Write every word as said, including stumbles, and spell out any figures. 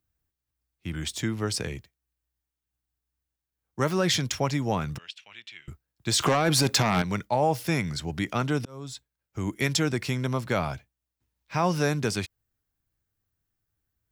Hebrews two, verse eight. Revelation twenty-one, verse twenty-two, describes a time when all things will be under those who enter the kingdom of God. How then does a